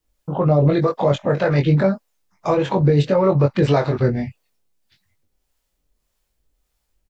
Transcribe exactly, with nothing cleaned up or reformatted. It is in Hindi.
उनको नॉर्मली बहुत कॉस्ट पड़ता है मेकिंग का, और इसको बेचते हैं वो लोग बत्तीस लाख रुपए में.